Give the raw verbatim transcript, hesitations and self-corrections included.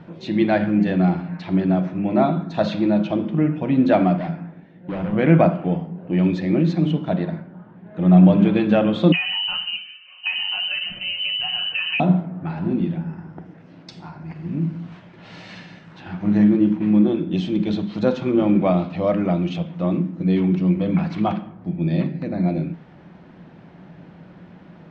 집이나 형제나 자매나 부모나 자식이나 전토를 벌인 자마다 여러 배를 받고 또 영생을 상속하리라. 그러나 먼저 된 자로서 많으니라. 아멘. 자, 우리가 읽은 이 본문은 예수님께서 부자 청년과 대화를 나누셨던 그 내용 중 맨 마지막 부분에 해당하는